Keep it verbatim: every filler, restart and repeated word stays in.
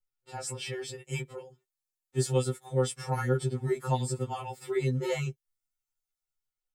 Tesla shares in April. This was, of course, prior to the recalls of the Model three in May.